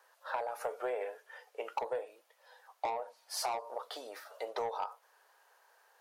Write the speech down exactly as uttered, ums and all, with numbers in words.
Khalifa in Kuwait, or South Waqif in Doha.